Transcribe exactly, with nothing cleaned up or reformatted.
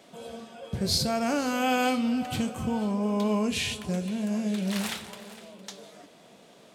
پسرم که کشتنه